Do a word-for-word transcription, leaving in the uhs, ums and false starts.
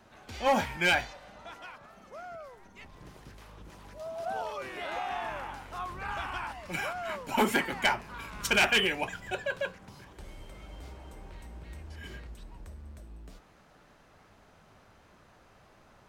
โอ้ยเหนื่อยพอเสร็จก็กลับชนะได้ไงวะ